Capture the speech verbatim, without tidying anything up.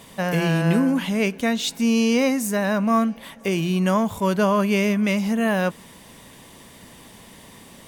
ای نوح کشتی زمان، ای ناخدای مهربان.